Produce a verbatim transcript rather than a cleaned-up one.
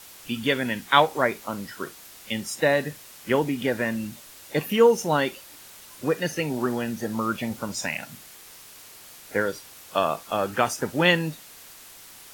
be given an outright untruth. Instead, you'll be given... It feels like witnessing ruins emerging from sand. There's a, a gust of wind,